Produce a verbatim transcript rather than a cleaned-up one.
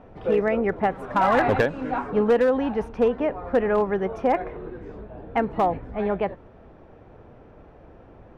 Keyring your pet's collar. Okay. You literally just take it, put it over the tick, and pull, and you'll get